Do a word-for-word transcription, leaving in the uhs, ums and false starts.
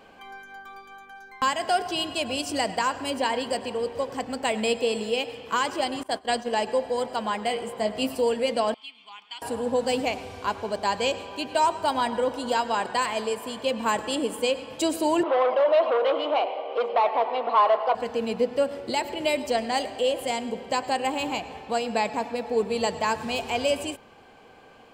भारत और चीन के बीच लद्दाख में जारी गतिरोध को खत्म करने के लिए आज यानी सत्रह जुलाई को कोर कमांडर स्तर की सोलहवें दौर की वार्ता शुरू हो गई है। आपको बता दें कि टॉप कमांडरों की यह वार्ता एल ए सी के भारतीय हिस्से चुशूल मोल्डो में हो रही है। इस बैठक में भारत का प्रतिनिधित्व lieutenant general S N Gupta कर रहे हैं। वहीं बैठक में पूर्वी लद्दाख में एल ए सी